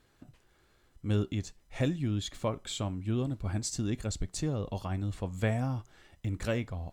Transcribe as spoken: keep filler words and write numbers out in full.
med et halvjødisk folk, som jøderne på hans tid ikke respekterede og regnede for værre end grækere